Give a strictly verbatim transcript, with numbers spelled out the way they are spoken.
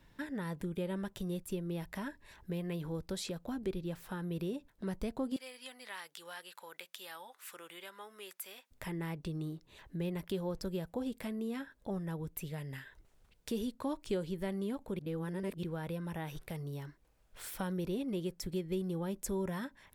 na athuri arĩa makinyĩtie mĩaka mena ihoto cia kwambĩrĩria bamĩrĩ matekũgirĩrĩrio nĩ rangi wa gĩkonde kĩao, bũrũri ũrĩa maumĩte kana ndini. Mena kĩhoto gĩa kũhikania ona gũtigana. Kĩhiko kĩohithanio kũrĩ wananagi wa arĩa marahikania. Bamĩrĩ nĩ gĩtugĩ thĩinĩ wa itũũra